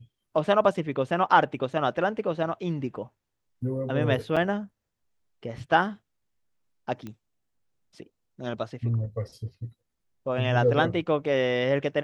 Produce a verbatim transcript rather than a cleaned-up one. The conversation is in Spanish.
Océano Pacífico, Océano Ártico, Océano Atlántico, Océano Índico. Yo voy a A mí me poner suena que está aquí. Sí, en el Pacífico. en el Pacífico. O en el Yo creo- Atlántico, que es el que